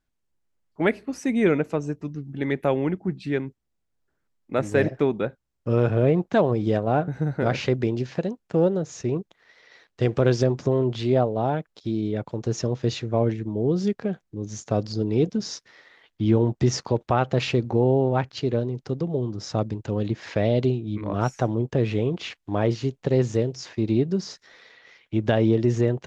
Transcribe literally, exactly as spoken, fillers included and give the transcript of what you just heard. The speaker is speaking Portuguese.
Como é que conseguiram, né, fazer tudo, implementar um único dia na série Né? toda? Aham, então, e ela eu achei bem diferentona, assim. Tem, por exemplo, um dia lá que aconteceu um festival de música nos Estados Unidos e um psicopata chegou atirando em todo mundo, sabe? Então ele fere e mata Nossa. muita gente, mais de trezentos feridos, e daí eles entram